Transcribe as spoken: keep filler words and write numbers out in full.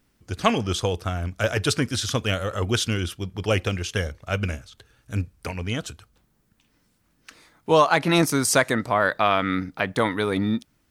the tunnel this whole time, I, I just think this is something our, our listeners would, would like to understand. I've been asked and don't know the answer to. Well, I can answer the second part. Um, I don't really